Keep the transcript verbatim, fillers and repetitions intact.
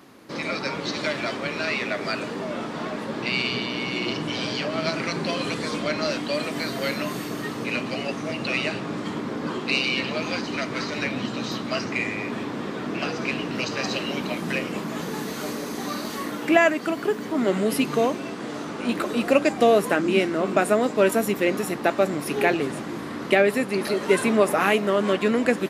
Estilos de música, en la buena y en la mala. Y, y yo agarro todo lo que es bueno de todo lo que es bueno y lo pongo junto y ya. Y luego es una cuestión de gustos, más que, más que un proceso muy complejo. Claro, y creo, creo que como músico, y, y creo que todos también, ¿no? Pasamos por esas diferentes etapas musicales, que a veces decimos, ay, no, no, yo nunca escuché